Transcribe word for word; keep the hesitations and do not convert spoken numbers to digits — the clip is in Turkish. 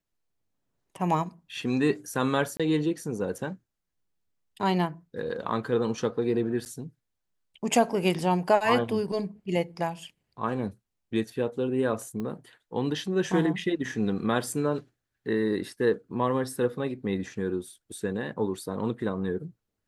Tamam. Şimdi sen Mersin'e geleceksin zaten. Aynen. Ee, Ankara'dan uçakla gelebilirsin. Uçakla geleceğim. Gayet de Aynen. uygun biletler. Aynen. Bilet fiyatları da iyi aslında. Onun dışında da şöyle bir Aha. şey düşündüm. Mersin'den e, işte Marmaris tarafına gitmeyi düşünüyoruz bu sene olursa. Yani onu planlıyorum.